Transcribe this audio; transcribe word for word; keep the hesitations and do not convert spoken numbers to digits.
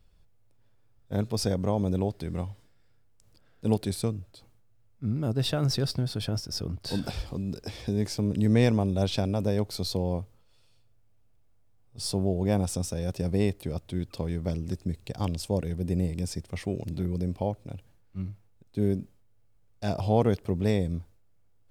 Jag höll på att säga bra, men det låter ju bra. Det låter ju sunt. Mm, ja, det känns just nu så känns det sunt. Och, och liksom, ju mer man lär känna dig också så så vågar jag nästan säga att jag vet ju att du tar ju väldigt mycket ansvar över din egen situation, du och din partner. Mm. Du, har du ett problem